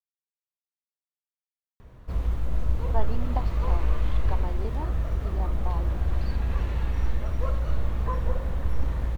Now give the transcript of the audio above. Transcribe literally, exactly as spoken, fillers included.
Venim d'Estolls, Camallera i Llampaies.